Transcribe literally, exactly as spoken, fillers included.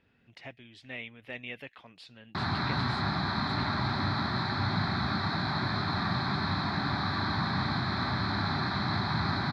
Tebu's name with any other consonant to get a